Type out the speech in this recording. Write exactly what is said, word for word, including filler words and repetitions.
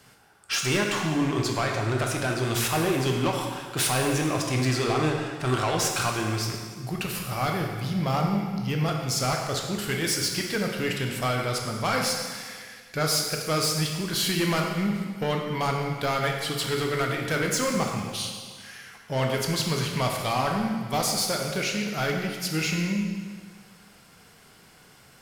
schwer tun und so weiter, ne? Dass sie dann so eine Falle, in so ein Loch gefallen sind, aus dem sie so lange dann rauskrabbeln müssen? Gute Frage, wie man jemandem sagt, was gut für ihn ist. Es gibt ja natürlich den Fall, dass man weiß, dass etwas nicht gut ist für jemanden und man da eine sogenannte Intervention machen muss. Und jetzt muss man sich mal fragen, was ist der Unterschied eigentlich zwischen